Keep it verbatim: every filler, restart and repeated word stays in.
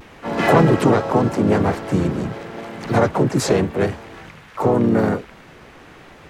Quando tu racconti Mia Martini, la racconti sempre con